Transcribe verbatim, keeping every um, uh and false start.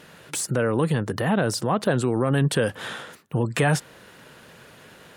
that are looking at the data is a lot of times we'll run into, well, guess